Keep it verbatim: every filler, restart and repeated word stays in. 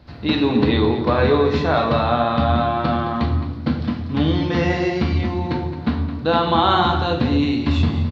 e do meu Pai Oxalá. No meio da mata virgem